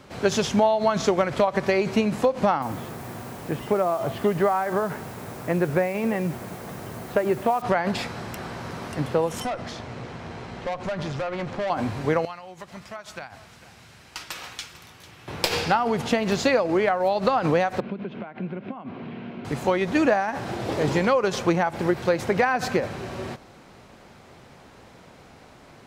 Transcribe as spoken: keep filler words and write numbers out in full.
This is a small one, so we're going to talk it to eighteen foot-pounds. Just put a, a screwdriver in the vane and set your torque wrench until it hooks. Torque wrench is very important. We don't want to over-compress that. Now we've changed the seal. We are all done. We have to put this back into the pump. Before you do that, as you notice, we have to replace the gasket.